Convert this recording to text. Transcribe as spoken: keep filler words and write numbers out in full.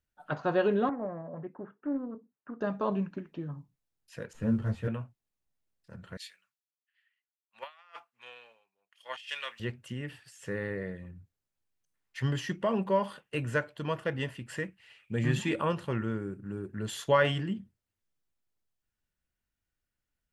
À travers une langue, on, on découvre tout, tout un pan d'une culture. C'est c'est impressionnant. C'est impressionnant. Moi, mon, mon prochain objectif, c'est... Je ne me suis pas encore exactement très bien fixé, mais je Mhm. suis entre le, le, le Swahili